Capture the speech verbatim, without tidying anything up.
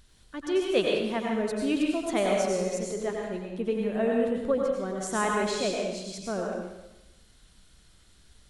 I do think you have the most beautiful tail, sir, said the duckling, giving her own little pointed one a sideways shake as she spoke.